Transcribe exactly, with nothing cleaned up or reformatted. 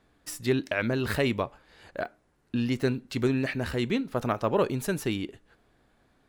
ديال الاعمال الخايبه اللي تيبانوا لنا حنا خايبين فتنعتبروه انسان سيء.